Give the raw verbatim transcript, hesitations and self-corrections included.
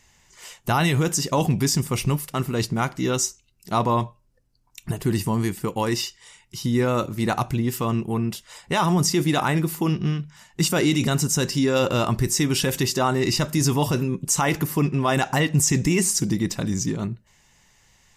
Daniel hört sich auch ein bisschen verschnupft an, vielleicht merkt ihr es, aber natürlich wollen wir für euch hier wieder abliefern und ja, haben uns hier wieder eingefunden. Ich war eh die ganze Zeit hier äh, am P C beschäftigt, Daniel. Ich habe diese Woche Zeit gefunden, meine alten C Ds zu digitalisieren.